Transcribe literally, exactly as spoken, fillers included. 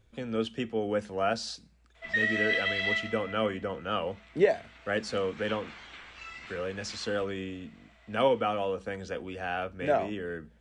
And those people with less, maybe they're, I mean, what you don't know, you don't know. Yeah. Right? So they don't really necessarily know about all the things that we have, maybe, no. or